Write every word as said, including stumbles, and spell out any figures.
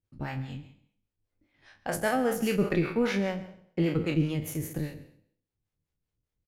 бани. Оставалась либо прихожая, либо кабинет сестры.